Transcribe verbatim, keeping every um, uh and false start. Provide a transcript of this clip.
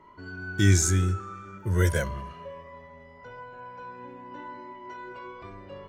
Easy Rhythm.